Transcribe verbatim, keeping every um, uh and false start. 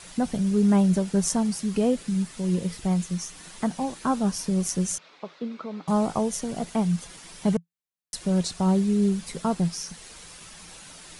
Nothing remains of the sums you gave me for your expenses, and all other sources of income are also at end, having been transferred by you to others.